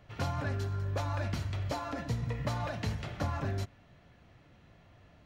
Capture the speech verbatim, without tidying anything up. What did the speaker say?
Bobby, Bobby, Bobby, Bobby, Bobby.